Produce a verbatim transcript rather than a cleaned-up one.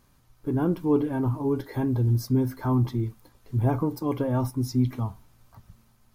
Benannt wurde er nach Old Canton im Smyth County, dem Herkunftsort der ersten Siedler.